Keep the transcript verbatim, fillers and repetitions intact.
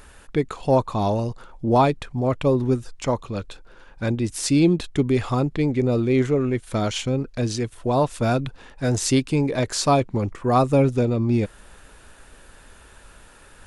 big hawk owl, white mottled with chocolate, and it seemed to be hunting in a leisurely fashion, as if well fed and seeking excitement rather than a meal.